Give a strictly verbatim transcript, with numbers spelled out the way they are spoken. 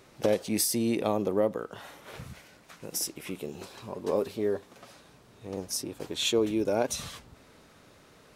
that you see on the rubber. Let's see if you can, I'll go out here and see if I can show you that.